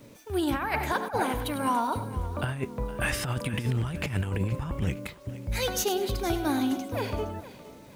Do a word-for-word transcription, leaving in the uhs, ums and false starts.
We are a couple after all. I I thought you didn't like handouting in public. I changed my mind.